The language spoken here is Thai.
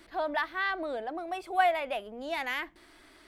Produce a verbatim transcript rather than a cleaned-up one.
เทอมละห้าหมื่นแล้วมึงไม่ช่วยอะไรเด็กอย่างเงี้ยนะ